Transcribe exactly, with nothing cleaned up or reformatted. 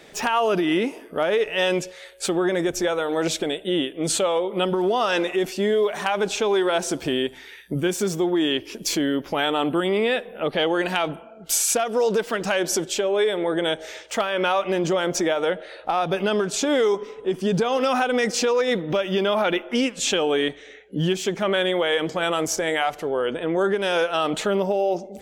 hospitality, right? And so we're going to get together and we're just going to eat. And so, number one, if you have a chili recipe, this is the week to plan on bringing it. Okay, we're going to have several different types of chili, and we're going to try them out and enjoy them together. Uh, but number two, if you don't know how to make chili, but you know how to eat chili, you should come anyway and plan on staying afterward. And we're going to um, turn the whole